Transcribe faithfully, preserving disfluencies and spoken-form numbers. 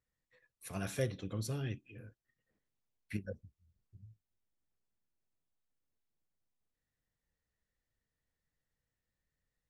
faire la fête, des trucs comme ça. Et puis, euh, puis